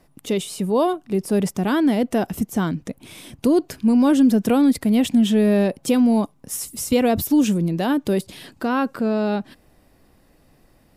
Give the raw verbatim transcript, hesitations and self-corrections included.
Чаще всего лицо ресторана — это официанты. Тут мы можем затронуть, конечно же, тему сферы обслуживания, да, то есть как...